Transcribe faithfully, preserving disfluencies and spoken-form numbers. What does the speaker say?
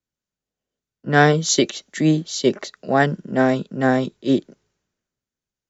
nine six three six one nine nine eight